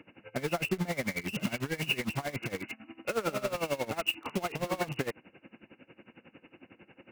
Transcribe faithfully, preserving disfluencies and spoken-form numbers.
And it's actually mayonnaise, and I've ruined the entire cake. Oh, that's quite horrific.